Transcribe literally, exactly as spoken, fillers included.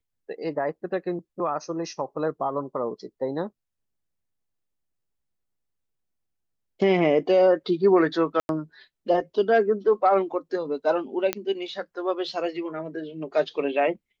তো এই দায়িত্বটা কিন্তু আসলে সকলের পালন করা উচিত, তাই না? হ্যাঁ হ্যাঁ, এটা ঠিকই বলেছো। কারণ দায়িত্বটা কিন্তু পালন করতে হবে, কারণ ওরা কিন্তু নিঃস্বার্থ ভাবে সারা জীবন আমাদের জন্য কাজ করে যায়।